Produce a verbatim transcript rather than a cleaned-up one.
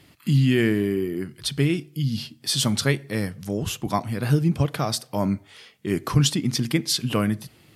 I, øh, tilbage i sæson tre af vores program her, der havde vi en podcast om øh, kunstig intelligens, løgne